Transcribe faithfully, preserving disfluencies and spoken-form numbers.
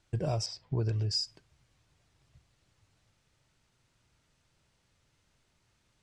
us with a list.